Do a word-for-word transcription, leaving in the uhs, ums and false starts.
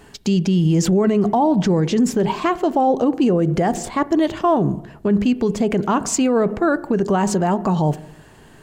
D D is warning all Georgians that half of all opioid deaths happen at home when people take an Oxy or a Perc with a glass of alcohol.